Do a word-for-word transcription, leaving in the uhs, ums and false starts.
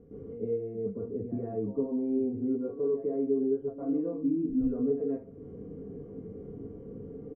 eh, pues si hay cómics, libros, todo lo que hay de universo expandido y lo meten aquí.